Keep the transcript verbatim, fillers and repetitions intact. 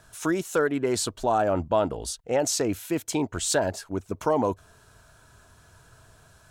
Free thirty-day supply on bundles and save fifteen percent with the promo